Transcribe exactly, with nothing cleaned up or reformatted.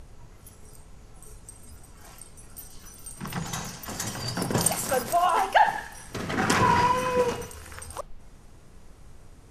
Yes, good boy. Good.